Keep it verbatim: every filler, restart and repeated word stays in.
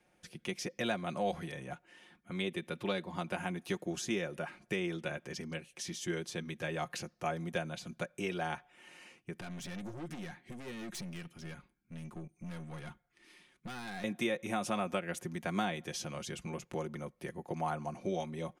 keksiä elämän ohje ja mä mietin, että tuleekohan tähän nyt joku sieltä teiltä, että esimerkiksi syöt sen mitä jaksat tai mitä näissä on, että elää ja tämmöisiä niin kuin hyviä, hyviä ja yksinkertaisia niin kuin neuvoja. Mä en tiedä ihan sanatarkasti mitä mä itse sanoisin, jos mulla olisi puoli minuuttia koko maailman huomio.